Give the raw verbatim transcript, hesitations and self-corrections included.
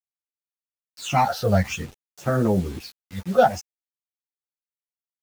shot selection, turnovers. If you got to